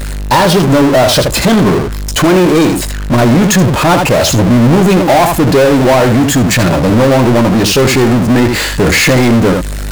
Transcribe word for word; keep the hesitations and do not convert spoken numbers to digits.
As of uh, September twenty-eighth, my YouTube podcast will be moving off the Daily Wire YouTube channel. They no longer want to be associated with me. They're ashamed. They're